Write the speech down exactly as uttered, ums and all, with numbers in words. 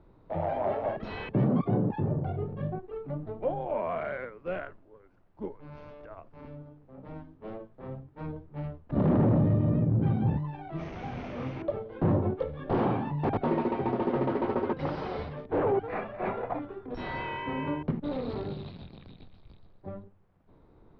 Boy, that was good stuff.